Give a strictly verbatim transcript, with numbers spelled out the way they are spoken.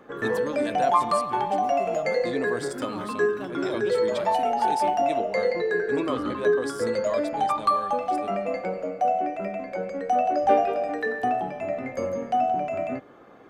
It's really in depth. The universe is telling you something. Like, yo, just reach out, say something, give a word. And who knows, maybe that person's in a dark space, that word, just live it.